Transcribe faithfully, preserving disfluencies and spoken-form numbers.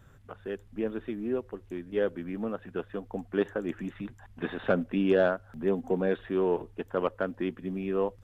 va a ser bien recibido porque hoy día vivimos una situación compleja, difícil, de cesantía, de un comercio que está bastante deprimido.